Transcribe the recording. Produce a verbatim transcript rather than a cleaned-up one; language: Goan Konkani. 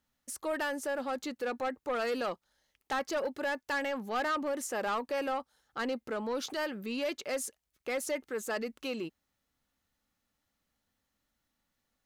डिस्को डान्सर हो चित्रपट पळयलो, ताचे उपरांत ताणें वरांभर सराव केलो आनी प्रमोशनल व्हीएचएस कॅसेट प्रसारीत केली.